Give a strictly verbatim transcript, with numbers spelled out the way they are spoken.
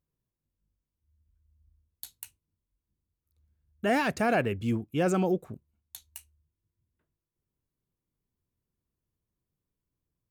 Ɗaya a tara da biyu ya zama uku.